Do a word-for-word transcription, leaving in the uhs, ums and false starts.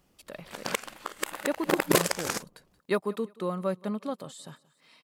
Joku tuttu on kuollut. Joku tuttu on voittanut lotossa.